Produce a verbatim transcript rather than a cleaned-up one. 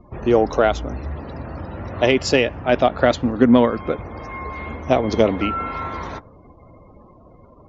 the old Craftsman. I hate to say it, I thought Craftsman were good mowers, but that one's got them beat.